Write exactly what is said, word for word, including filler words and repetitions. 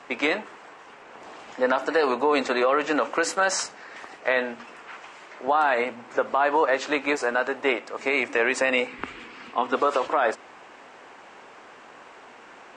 begin. Then after that, we'll go into the origin of Christmas and why the Bible actually gives another date, okay, if there is any, of the birth of Christ.